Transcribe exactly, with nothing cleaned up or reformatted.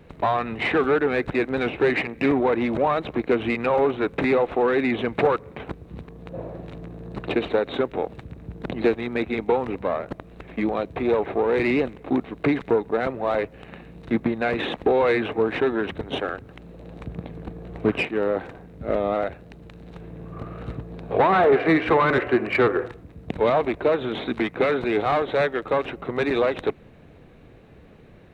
on sugar to make the administration do what he wants because he knows that P L four eighty is important. Just that simple. He doesn't even make any bones about it. If you want P L four eighty and Food for Peace program, why, you be nice boys where sugar is concerned. Which, uh, uh... why is he so interested in sugar? Well, because it's because the House Agriculture Committee likes to